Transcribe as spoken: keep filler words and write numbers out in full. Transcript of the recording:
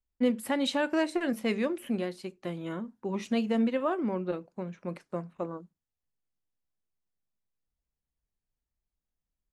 Ne, sen iş arkadaşlarını seviyor musun gerçekten ya? Bu hoşuna giden biri var mı orada konuşmak isteyen falan?